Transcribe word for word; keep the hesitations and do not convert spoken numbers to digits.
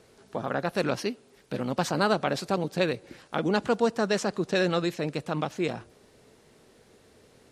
Pues habrá que hacerlo así, pero no pasa nada, para eso están ustedes. Algunas propuestas de esas que ustedes nos dicen que están vacías,